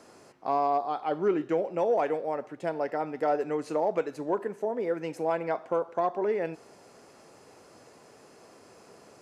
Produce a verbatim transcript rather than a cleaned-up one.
Uh, I, I really don't know. I don't want to pretend like I'm the guy that knows it all, but it's working for me. Everything's lining up per properly, and